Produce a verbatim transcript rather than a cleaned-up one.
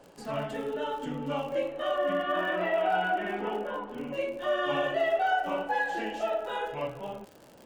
Start to love, to love the animal, the animal, affection,